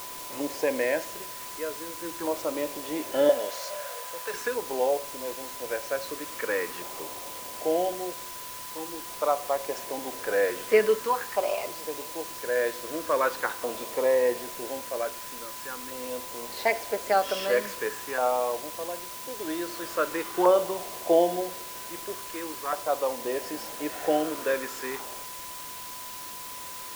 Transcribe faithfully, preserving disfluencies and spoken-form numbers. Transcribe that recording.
num semestre e às vezes tem um orçamento de anos. O terceiro bloco que nós vamos conversar é sobre crédito. Como, como tratar a questão do crédito. Sedutor crédito. Sedutor crédito. Vamos falar de cartão de crédito, vamos falar de financiamento. Cheque especial também. Cheque especial. Vamos falar de tudo isso e saber quando, como e por que usar cada um desses e como deve ser